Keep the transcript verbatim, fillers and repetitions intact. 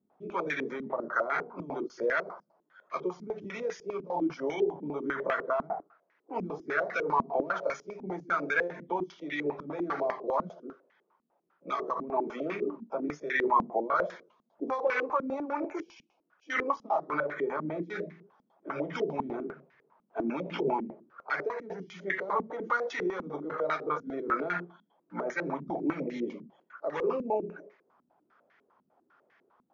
E quando ele veio para cá, não deu certo. A torcida queria sim o tal do jogo quando veio para cá. Não deu certo, era uma aposta. Assim como esse André, que todos queriam também, é uma aposta. Não, acabou não vindo, também seria uma aposta. O Balbuena, para mim, é o único tiro no saco, né? Porque realmente é muito ruim, né? É muito ruim. Até que justificava porque ele foi artilheiro do Campeonato Brasileiro, né? Mas é muito ruim mesmo. Agora, não, não,